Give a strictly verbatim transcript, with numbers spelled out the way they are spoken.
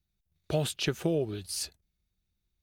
Posture forwards.